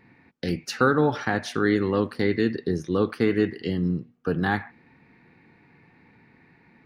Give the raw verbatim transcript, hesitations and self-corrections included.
A turtle hatchery located is located in Bannack.